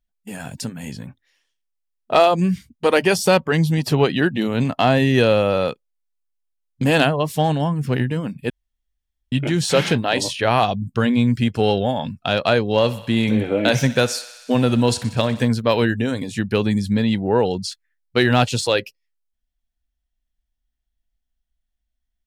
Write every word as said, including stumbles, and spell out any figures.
Yeah, it's amazing. Um, but I guess that brings me to what you're doing. I, uh, man, I love following along with what you're doing. It, you do such a nice job bringing people along. I, I love being, yeah, I think that's one of the most compelling things about what you're doing is you're building these mini worlds, but you're not just like,